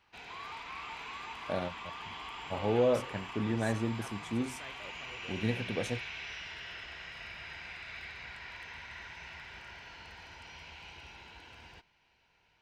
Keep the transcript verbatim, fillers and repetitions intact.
آه، فهو كان كل يوم عايز يلبس الشوز، ساعتها قلت هيبقى والدنيا كانت بتبقى شكل.